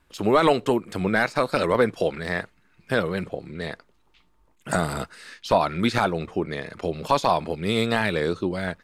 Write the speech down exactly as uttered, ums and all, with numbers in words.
สมมุติว่าลงทุนสมมุตินะถ้าเกิดว่าเป็นผมนะฮะถ้าเกิดว่าเป็นผมเนี่ยสอนวิชาลงทุนเนี่ยผมข้อสอบผมนี่ง่ายๆเลยก็คือว่า